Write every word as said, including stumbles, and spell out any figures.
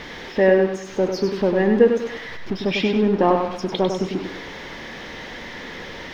Feld dazu verwendet, die verschiedenen Daten zu klassifizieren.